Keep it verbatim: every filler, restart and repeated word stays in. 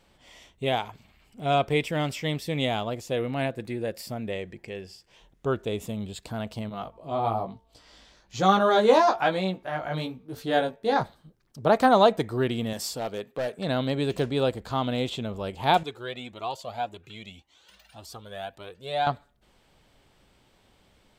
Yeah. Uh, Patreon stream soon. Yeah, like I said, we might have to do that Sunday because birthday thing just kind of came up. Um, genre, yeah. I mean, I, I mean, if you had a, yeah. But I kind of like the grittiness of it. But, you know, maybe there could be like a combination of like have the gritty, but also have the beauty of some of that. But, yeah.